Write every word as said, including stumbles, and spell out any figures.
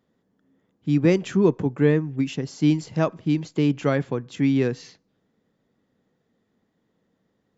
he went through a programme which has since helped him stay dry for three years